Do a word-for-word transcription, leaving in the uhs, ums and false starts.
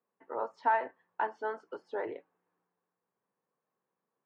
Rothschild and Sons Australia.